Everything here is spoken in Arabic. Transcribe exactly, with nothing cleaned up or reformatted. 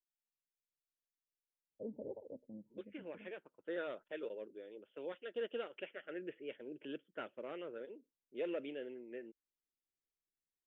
انت ايه رايك في الحاجات بصي، هو الحاجه ثقافيه حلوه برضه يعني، بس هو احنا كده كده اصل احنا هنلبس ايه؟ هنلبس اللبس بتاع الفراعنه زمان، يلا بينا ن- ن-